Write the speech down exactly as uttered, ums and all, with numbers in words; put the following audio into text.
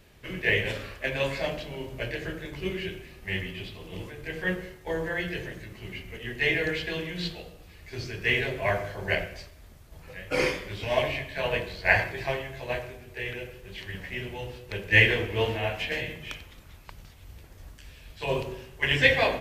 new data, and they'll come to a different conclusion, maybe just a little bit different, or a very different conclusion. But your data are still useful, because the data are correct. Okay? As long as you tell exactly how you collected the data, it's repeatable, the data will not change. So when you think about